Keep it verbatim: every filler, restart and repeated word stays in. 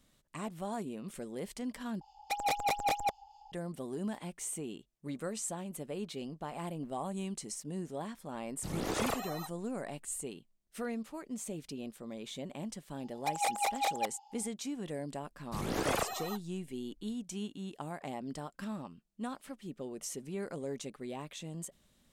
Add volume for lift and con. Derm Voluma X C. Reverse signs of aging by adding volume to smooth laugh lines with Juvederm Volure X C. For important safety information and to find a licensed specialist, visit Juvederm dot com. That's J U V E D E R M dot com. Not for people with severe allergic reactions.